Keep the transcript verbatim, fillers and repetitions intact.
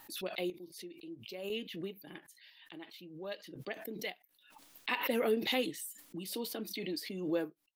were able to engage with that and actually work to the breadth and depth at their own pace. We saw some students who were